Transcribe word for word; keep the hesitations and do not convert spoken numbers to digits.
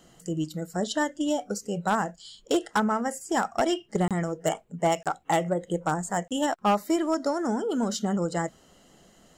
के बीच में फंस जाती है। उसके बाद एक अमावस्या और एक ग्रहण होता है। बेक एडवर्ड के पास आती है और फिर वो दोनों इमोशनल हो जाते हैं।